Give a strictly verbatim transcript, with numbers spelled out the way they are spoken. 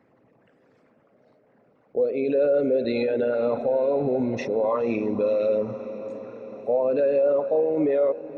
وإلى مدين أخاهم شعيبا قال يا قوم